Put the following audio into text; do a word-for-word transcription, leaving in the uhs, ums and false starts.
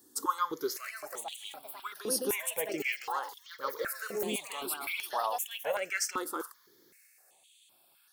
what's going on with this like we're basically expecting it to play. Now if the movie does really well, then I guess like five